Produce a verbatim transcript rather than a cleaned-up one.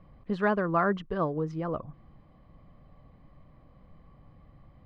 His rather large bill was yellow.